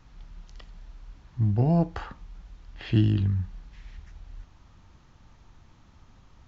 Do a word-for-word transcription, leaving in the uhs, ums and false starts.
боб фильм